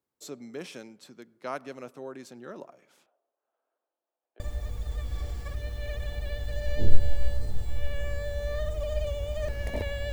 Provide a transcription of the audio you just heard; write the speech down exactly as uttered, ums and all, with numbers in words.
submission to the God-given authorities in your life.